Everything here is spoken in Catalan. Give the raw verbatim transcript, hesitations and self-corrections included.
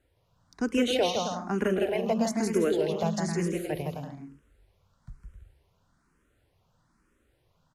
Tot i això, el rendiment d'aquestes dues unitats és ben diferent.